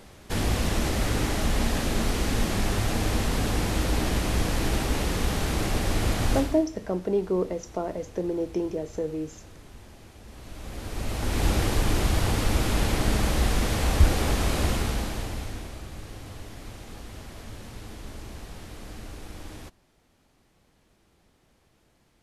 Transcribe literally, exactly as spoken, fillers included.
Sometimes the company go as far as terminating their service.